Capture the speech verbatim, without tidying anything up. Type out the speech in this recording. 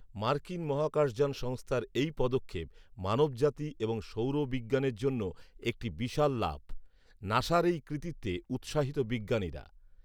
মার্কিন মহাকাশযান সংস্থার এই পদক্ষেপ মানবজাতি এবং সৌরবিজ্ঞানের জন্য একটি বিশাল লাফ৷ নাসার এই কৃতিত্বে উৎসাহিত বিজ্ঞানীরা৷